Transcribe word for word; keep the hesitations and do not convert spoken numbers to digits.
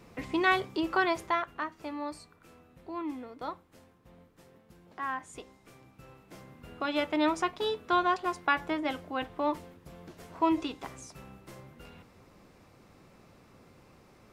al final y con esta hacemos un nudo así. Pues ya tenemos aquí todas las partes del cuerpo juntitas.